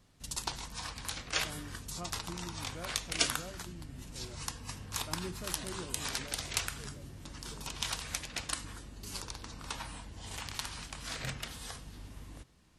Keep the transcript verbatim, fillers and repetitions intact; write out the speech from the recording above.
Yani tam kırmızıda, sarıda, bu gibi şeyler. Ben mesela koyuyorum.